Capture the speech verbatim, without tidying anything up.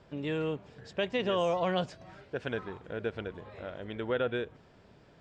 You spectator yes. or, or not? Definitely, uh, definitely. Uh, I mean, the weather, the,